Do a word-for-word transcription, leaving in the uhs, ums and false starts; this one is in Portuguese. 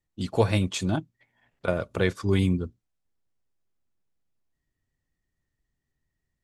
e corrente, né? Para ir fluindo.